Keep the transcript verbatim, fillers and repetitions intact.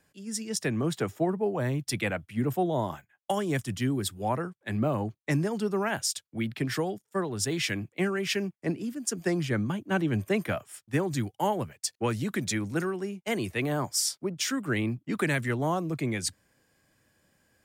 Easiest and most affordable way to get a beautiful lawn. All you have to do is water and mow, and they'll do the rest. Weed control, fertilization, aeration, and even some things you might not even think of. They'll do all of it, while you can do literally anything else. With TruGreen, you can have your lawn looking as